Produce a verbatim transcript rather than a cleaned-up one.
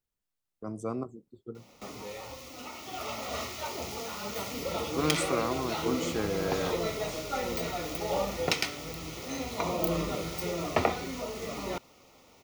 كان زلنا في الطفولة. ربنا يستر يا عم، ما يكونش.